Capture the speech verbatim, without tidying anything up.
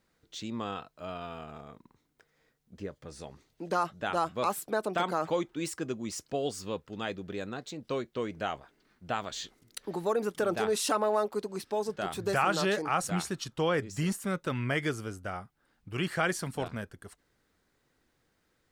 че има а, диапазон. Да, да, да в, аз смятам там, така. Там, който иска да го използва по най-добрия начин, той, той дава. Даваш. Говорим за Тарантино да. и Шамалан, които го използват да. по чудесен Даже, начин. Даже аз да. мисля, че той е единствената мегазвезда. Дори Харисън Форд да. не е такъв.